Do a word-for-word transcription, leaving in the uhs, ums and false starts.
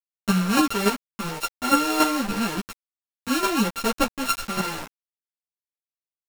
The music was so nice, even the tip of his tail.